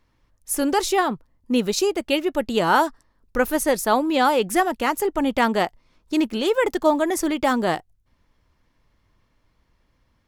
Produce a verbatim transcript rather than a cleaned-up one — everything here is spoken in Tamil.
சுந்தர்ஷாம், நீ விஷயத்த கேள்விப்பட்டியா? புரொஃபசர் சௌமியா எக்ஸாம கேன்சல் பண்ணிட்டாங்க. இன்னிக்கு லீவ் எடுத்துக்கோங்கன்னு சொல்லிட்டாங்க.